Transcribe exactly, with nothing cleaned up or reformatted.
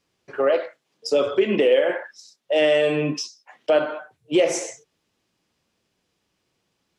correct? So I've been there, and but yes,